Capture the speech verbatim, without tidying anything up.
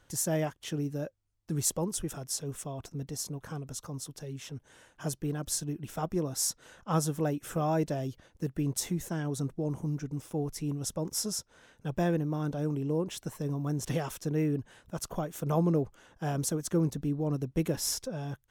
to say actually that the response we've had so far to the medicinal cannabis consultation has been absolutely fabulous. As of late Friday, there'd been two thousand one hundred fourteen responses. Now, bearing in mind I only launched the thing on Wednesday afternoon, that's quite phenomenal. Um, so it's going to be one of the biggest uh,